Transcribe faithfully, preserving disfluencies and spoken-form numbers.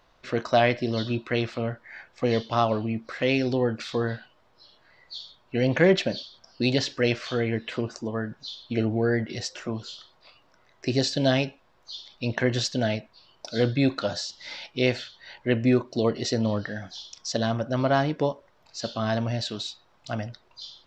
for clarity, Lord. We pray for, for your power. We pray, Lord, for your encouragement. We just pray for your truth, Lord. Your word is truth. Teach us tonight. Encourage us tonight. Rebuke us if rebuke, Lord, is in order. Salamat na marami po sa pangalan mo, Jesus. Amen.